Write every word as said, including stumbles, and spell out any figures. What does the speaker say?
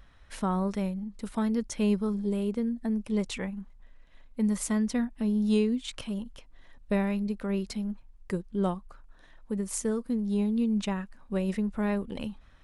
filed in to find a table laden and glittering. In the center, a huge cake bearing the greeting, "Good luck," with a silken Union Jack waving proudly.